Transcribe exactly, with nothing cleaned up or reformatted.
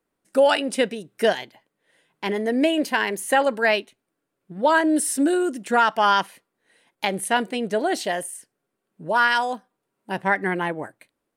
going to be good. And in the meantime, celebrate one smooth drop-off and something delicious while my partner and I work.